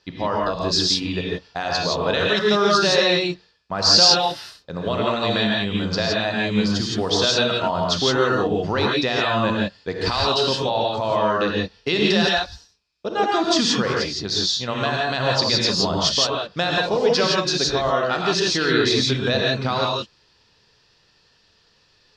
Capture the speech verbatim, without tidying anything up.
be part of this feed as well. But every Thursday, myself and the one and only Matt Humans at Matt Humans two four seven on Twitter will break down the college football card in depth, but not go too crazy because, you know, Matt, Matt wants to get some lunch. But, Matt, before we jump into the card, I'm just curious. You've been betting college